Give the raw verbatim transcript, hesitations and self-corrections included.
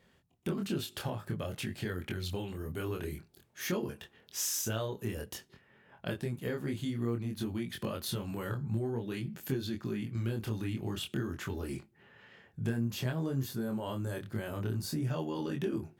Don't just talk about your character's vulnerability. Show it. Sell it. I think every hero needs a weak spot somewhere, morally, physically, mentally, or spiritually. Then challenge them on that ground and see how well they do.